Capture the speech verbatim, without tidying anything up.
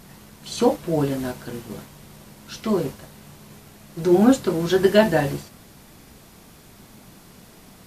Все поле накрыло. Что это? Думаю, что вы уже догадались.